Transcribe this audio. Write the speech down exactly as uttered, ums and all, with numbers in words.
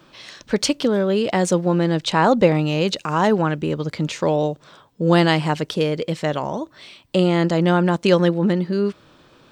Particularly as a woman of childbearing age, I want to be able to control when I have a kid, if at all. And I know I'm not the only woman who